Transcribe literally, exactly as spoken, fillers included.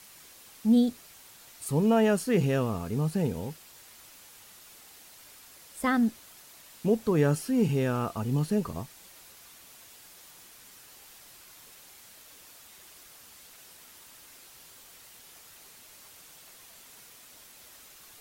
に、そんな安い部屋はありませんよ。さん、もっと安い部屋ありませんか？